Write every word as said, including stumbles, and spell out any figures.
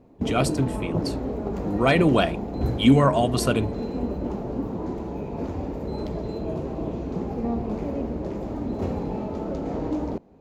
Justin Fields. Right away, you are all of a sudden